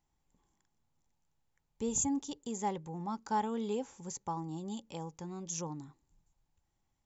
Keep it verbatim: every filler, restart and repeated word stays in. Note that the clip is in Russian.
песенки из альбома король лев в исполнении элтона джона